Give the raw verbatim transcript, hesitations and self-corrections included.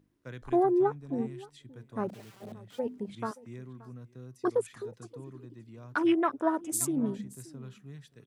care pretutindene ești și pe toate le punești, vistierul bunătăților și dătătorule de viață, vine și te sălășluiește,